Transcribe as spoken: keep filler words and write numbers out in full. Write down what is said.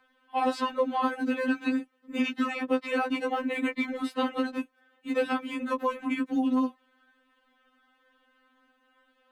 அரசாங்கம் மாறினதுல இருந்து நீதித்துறையை பத்தி அதிகமா நெகட்டிவ் நியூஸ் தான் வருது. இதெல்லாம் எங்க போய் முடிய போகுதோ?